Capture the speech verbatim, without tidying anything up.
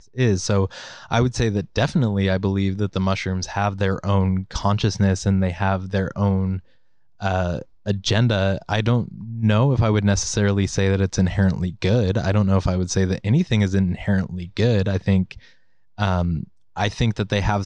is. So I would say that definitely I believe that the mushrooms have their own consciousness and they have their own uh, agenda. I don't know if I would necessarily say that it's inherently good. I don't know if I would say that anything is inherently good. I think, um, I think that they have